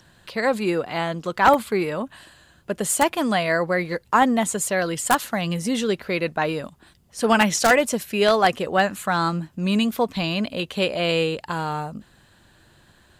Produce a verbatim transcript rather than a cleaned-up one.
care of you and look out for you. But the second layer, where you're unnecessarily suffering, is usually created by you. So when I started to feel like it went from meaningful pain, aka um,